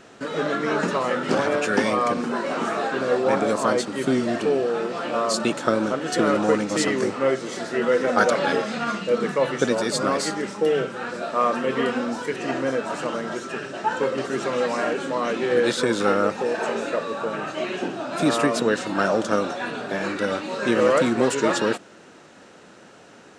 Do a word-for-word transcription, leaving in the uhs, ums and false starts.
In the meantime, have a drink um, and you know, maybe go find some food and um, sneak home at two in the morning or something. I don't know. But it, it's nice. I'll give you a call um, maybe in fifteen minutes or something just to talk you through some of my, my ideas. This is uh, a few streets away from my old home and uh, even a few more streets away from